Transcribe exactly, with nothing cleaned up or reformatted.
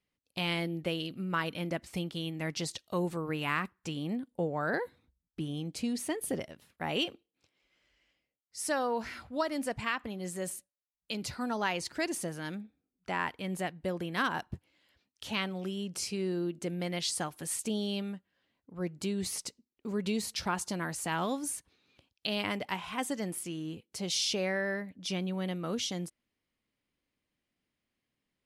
and they might end up thinking they're just overreacting or being too sensitive, right? So what ends up happening is this internalized criticism that ends up building up can lead to diminished self-esteem, reduced reduced trust in ourselves, and a hesitancy to share genuine emotions.